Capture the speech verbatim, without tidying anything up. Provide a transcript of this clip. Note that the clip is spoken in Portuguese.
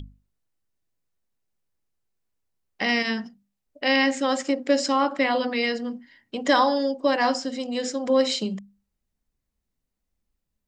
É, é, são as que o pessoal apela mesmo. Então, Coral Souvenir são boas tintas.